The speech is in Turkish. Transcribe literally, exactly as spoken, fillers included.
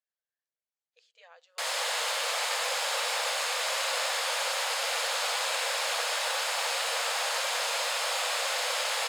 ihtiyacı var.